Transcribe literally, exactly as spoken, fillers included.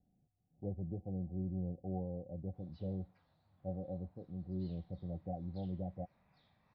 with a different ingredient or a different dose of a, of a certain ingredient or something like that. You've only got that